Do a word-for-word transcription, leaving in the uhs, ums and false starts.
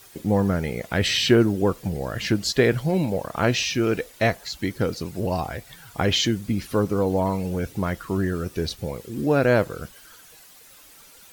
more money. I should work more. I should stay at home more. I should X because of Y. I should be further along with my career at this point. Whatever.